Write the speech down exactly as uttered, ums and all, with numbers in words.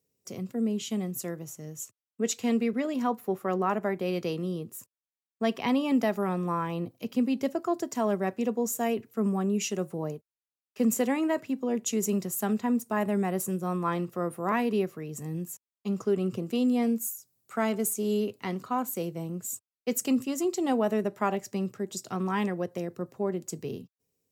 to information and services, which can be really helpful for a lot of our day-to-day needs. Like any endeavor online, it can be difficult to tell a reputable site from one you should avoid. Considering that people are choosing to sometimes buy their medicines online for a variety of reasons, including convenience, privacy, and cost savings, it's confusing to know whether the products being purchased online are what they are purported to be.